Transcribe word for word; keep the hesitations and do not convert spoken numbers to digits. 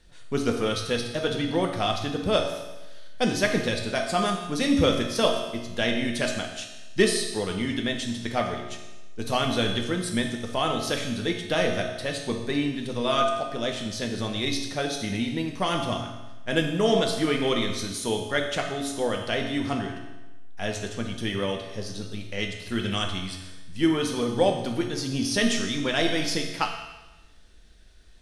was the first test ever to be broadcast into Perth. And the second test of that summer was in Perth itself, its debut test match. This brought a new dimension to the coverage. The time zone difference meant that the final sessions of each day of that test were beamed into the large population centres on the east coast in evening prime time, and enormous viewing audiences saw Greg Chappell score a debut hundred. As the twenty-two-year-old hesitantly edged through the nineties, viewers were robbed of witnessing his century when A B C cut